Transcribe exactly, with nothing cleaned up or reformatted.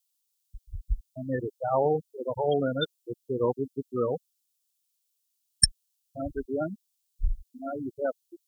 I made a dowel with a hole in it that fit over the drill. Pounded in. Now you have